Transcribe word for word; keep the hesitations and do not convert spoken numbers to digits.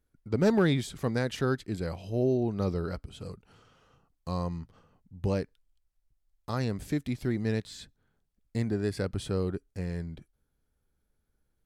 the memories from that church is a whole nother episode. Um, but I am fifty-three minutes into this episode, and